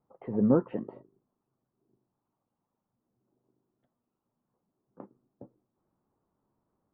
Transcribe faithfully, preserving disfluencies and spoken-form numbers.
to the merchant.